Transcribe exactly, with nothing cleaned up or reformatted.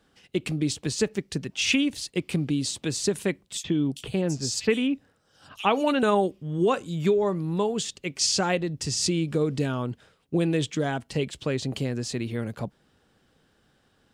It can be specific to the Chiefs. It can be specific to Kansas City. I want to know what you're most excited to see go down when this draft takes place in Kansas City here in a couple.